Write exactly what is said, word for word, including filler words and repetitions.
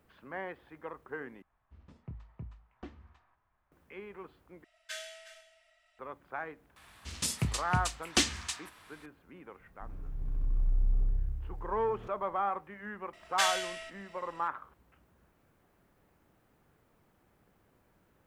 Smäßiger König, edelsten unserer Zeit, traten die Spitze des Widerstandes. Zu groß aber war die Überzahl und Übermacht